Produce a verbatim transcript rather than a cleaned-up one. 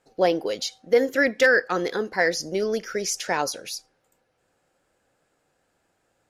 language, then threw dirt on the umpire's newly creased trousers.